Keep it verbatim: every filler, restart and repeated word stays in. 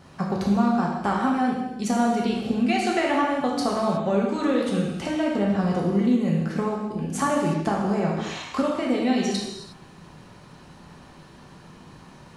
갖고 도망갔다 하면 이 사람들이 공개 수배를 하는 것처럼 얼굴을 좀 텔레그램 방에다 올리는 그런 사례도 있다고 해요. 그렇게 되면 이제